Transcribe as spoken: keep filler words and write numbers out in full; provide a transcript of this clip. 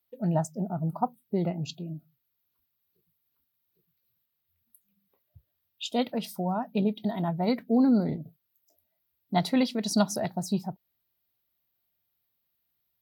und lasst in eurem Kopf Bilder entstehen. Stellt euch vor, ihr lebt in einer Welt ohne Müll. Natürlich wird es noch so etwas wie Ver-